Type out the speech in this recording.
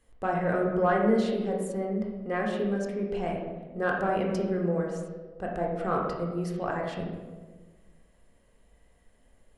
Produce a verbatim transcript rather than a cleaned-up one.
By her own blindness she had sinned, now she must repay, not by empty remorse, but by prompt and useful action.